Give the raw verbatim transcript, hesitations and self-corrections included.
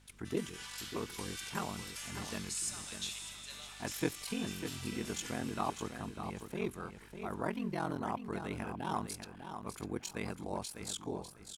It's prodigious, both for his talent and identity. At fifteen, he did a stranded opera company a favor by writing down an opera they had announced, but for which they had lost the score.